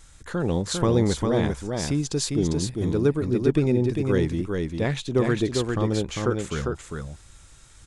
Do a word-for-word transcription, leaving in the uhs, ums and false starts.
Colonel, swelling with wrath, seized a spoon, and deliberately dipping it into the gravy, dashed it over Dick's prominent shirt frill.